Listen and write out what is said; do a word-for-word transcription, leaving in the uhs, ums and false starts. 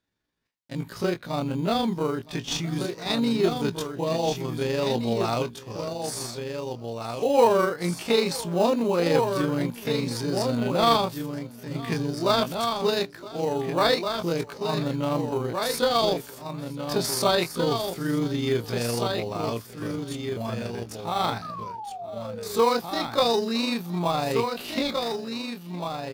and click on a number to choose any of the twelve available outputs. Or, in case one way of doing things isn't enough, you can left-click or right-click on the number itself to cycle through the available outputs one at a time. So I think I'll leave my kick.